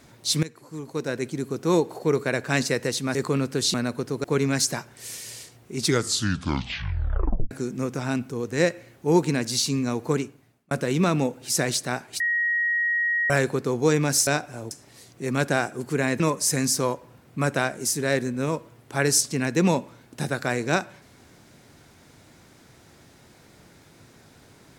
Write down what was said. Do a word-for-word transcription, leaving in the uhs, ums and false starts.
締めくくることができることを心から感謝いたします。この年なことが起こりました。いちがつついたち、能登半島で大きな地震が起こり、また今も被災した人辛いことを覚えますが、またウクライナの戦争、またイスラエルのパレスチナでも戦いが